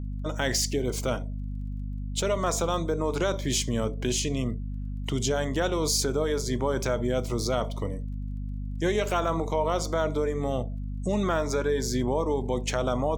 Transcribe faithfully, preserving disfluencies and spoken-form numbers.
عکس گرفتن. چرا مثلا به ندرت پیش میاد بشینیم تو جنگل و صدای زیبای طبیعت رو ضبط کنیم، یا یه قلم و کاغذ برداریم و اون منظره زیبا رو با کلمات